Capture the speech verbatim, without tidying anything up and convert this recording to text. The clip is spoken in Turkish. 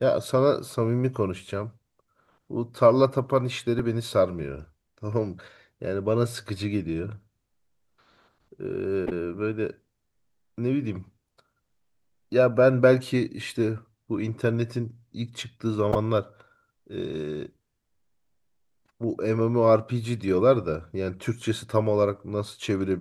Ya sana samimi konuşacağım. Bu tarla tapan işleri beni sarmıyor. Tamam mı? Yani bana sıkıcı geliyor. Ee, böyle ne bileyim. Ya ben belki işte bu internetin ilk çıktığı zamanlar ee, bu MMORPG diyorlar da yani Türkçesi tam olarak nasıl